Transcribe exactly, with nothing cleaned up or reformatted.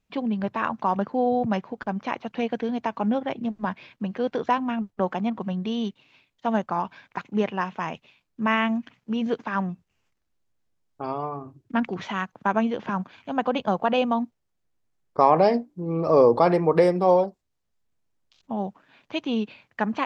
chung thì người ta cũng có mấy khu mấy khu cắm trại cho thuê các thứ, người ta có nước đấy, nhưng mà mình cứ tự giác mang đồ cá nhân của mình đi. Xong rồi có đặc biệt là phải mang pin dự phòng, Ờ, mang củ sạc và banh dự phòng. Nhưng mày có định ở qua đêm không? có đấy. Ừ, ở qua đêm một đêm thôi. Ồ, thế thì cắm trại